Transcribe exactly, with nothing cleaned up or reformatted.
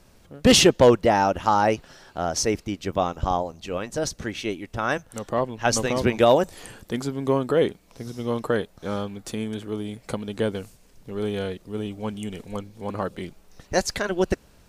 Bishop O'Dowd High. Uh, safety Javon Holland joins us. Appreciate your time. No problem. How's no things problem. been going? Things have been going great. Things have been going great. Um, the team is really coming together. They're really, uh, really one unit, one one heartbeat. That's kind of what the